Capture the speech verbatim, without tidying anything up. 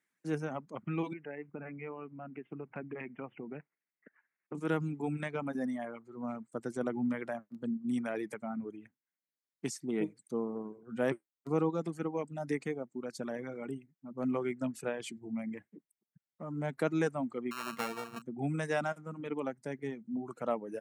जैसे अब अपन लोग ही ड्राइव करेंगे और मान के चलो थक गए, एग्जॉस्ट हो गए, तो फिर हम घूमने का मजा नहीं आएगा। फिर वहाँ पता चला घूमने के टाइम पे नींद आ रही, थकान हो रही है। इसलिए तो ड्राइवर होगा तो फिर वो अपना देखेगा, पूरा चलाएगा गाड़ी, अपन लोग एकदम फ्रेश घूमेंगे। और मैं कर लेता हूँ कभी कभी ड्राइवर, तो घूमने जाना है तो मेरे को लगता है कि मूड खराब हो जाए।